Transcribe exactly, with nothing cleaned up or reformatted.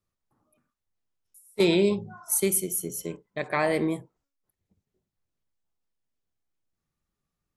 Sí, sí, sí, sí, sí, la academia.